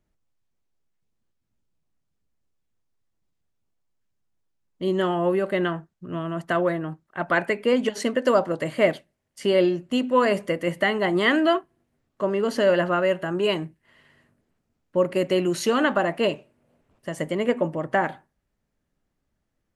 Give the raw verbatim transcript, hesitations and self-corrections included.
Y no, obvio que no, no, no está bueno. Aparte que yo siempre te voy a proteger. Si el tipo este te está engañando, conmigo se las va a ver también, porque te ilusiona, ¿para qué? O sea, se tiene que comportar.